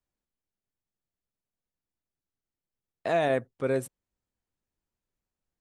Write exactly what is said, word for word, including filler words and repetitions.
É, por exemplo.